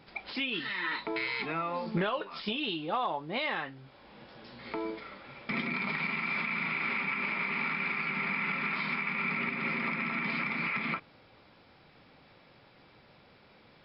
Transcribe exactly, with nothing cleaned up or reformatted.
T. No. No T. Oh, man.